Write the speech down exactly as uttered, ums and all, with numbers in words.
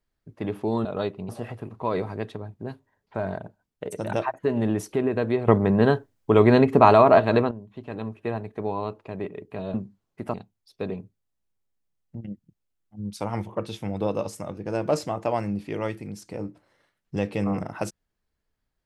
التليفون رايتنج نصيحة تلقائي وحاجات شبه كده. ف تصدق. حاسس ان السكيل ده بيهرب مننا، ولو جينا نكتب على ورقة غالبا في كلام كتير هنكتبه غلط كدي... ك في طبعا سبيلنج. مم. بصراحة ما فكرتش في الموضوع ده أصلا قبل كده، بسمع طبعا إن في رايتنج سكيل، لكن اه حاسس